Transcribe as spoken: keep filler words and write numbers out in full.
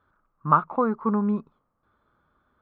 makroøkonomi